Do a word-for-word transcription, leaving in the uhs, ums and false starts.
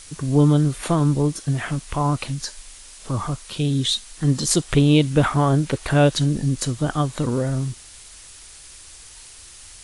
The woman fumbled in her pocket for her keys and disappeared behind the curtain into the other room.